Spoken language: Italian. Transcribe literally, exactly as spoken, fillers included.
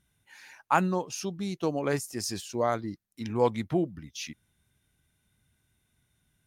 hanno subito molestie sessuali in luoghi pubblici.